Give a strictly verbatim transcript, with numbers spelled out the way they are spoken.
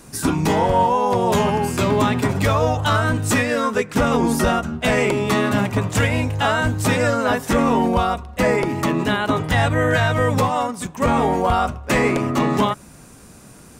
some more, so I can go until they close up, ayy, and I can drink until I throw up, ayy, and I don't ever ever want to grow up, ayy. I want